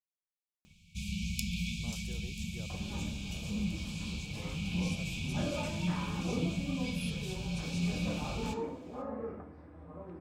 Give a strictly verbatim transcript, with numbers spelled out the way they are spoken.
Marguerite Gabriel.